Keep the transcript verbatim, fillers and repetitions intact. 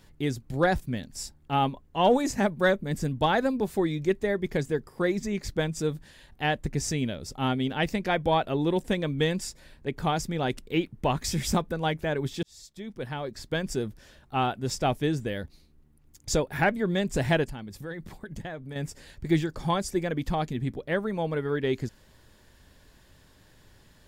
is breath mints. Um, always have breath mints and buy them before you get there because they're crazy expensive at the casinos. I mean, I think I bought a little thing of mints that cost me like eight bucks or something like that. It was just stupid how expensive uh, the stuff is there. So have your mints ahead of time. It's very important to have mints because you're constantly going to be talking to people every moment of every day because